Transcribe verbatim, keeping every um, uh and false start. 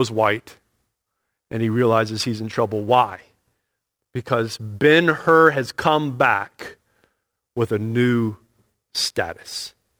goes white, and he realizes he's in trouble. Why? Because Ben-Hur has come back with a new status.